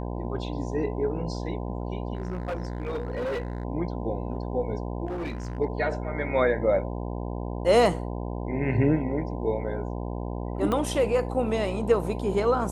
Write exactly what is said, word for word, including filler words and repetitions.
E vou te dizer, eu não sei por que, que eles não fazem isso de novo. É muito bom, muito bom mesmo. Ui, desbloqueasse uma memória agora. É? Uhum, muito bom mesmo. Eu não cheguei a comer ainda, eu vi que relançaram.